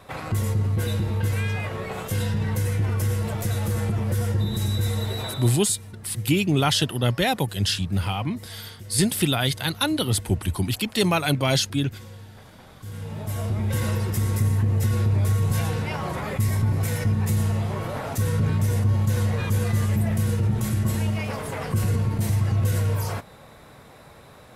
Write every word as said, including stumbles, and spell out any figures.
bewusst gegen Laschet oder Baerbock entschieden haben, sind vielleicht ein anderes Publikum. Ich gebe dir mal ein Beispiel.